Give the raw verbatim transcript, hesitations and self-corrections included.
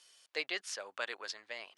They did so, but it was in vain.